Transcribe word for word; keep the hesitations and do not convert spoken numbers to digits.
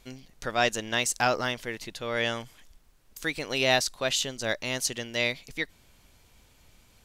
provides a nice outline for the tutorial. Frequently asked questions are answered in there. If you're